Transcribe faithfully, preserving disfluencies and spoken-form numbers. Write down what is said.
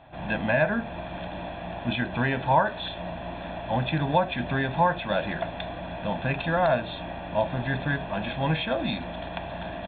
Did it matter? Was your three of hearts? I want you to watch your three of hearts right here. Don't take your eyes off of your three. I just want to show you.